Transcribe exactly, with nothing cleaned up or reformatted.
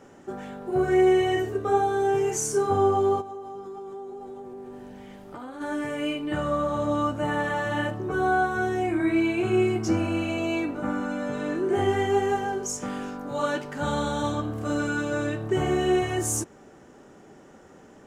With my soul, I know that my Redeemer lives. What comfort this